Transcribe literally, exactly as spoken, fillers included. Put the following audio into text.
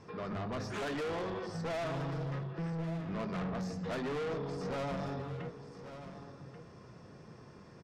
Но нам остается, но нам остается